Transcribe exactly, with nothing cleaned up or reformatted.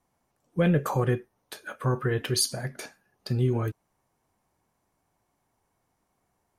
When accorded appropriate respect, the new